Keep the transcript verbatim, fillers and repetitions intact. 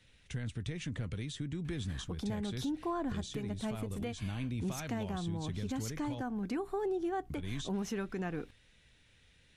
Transportation companies who do business with Texas, 沖縄の近郊ある発展が大切で、西海岸も東海岸も両方にぎわって面白くなる。